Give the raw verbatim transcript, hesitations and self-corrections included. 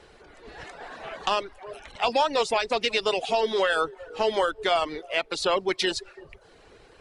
Um, along those lines, I'll give you a little homework, homework um, episode, which is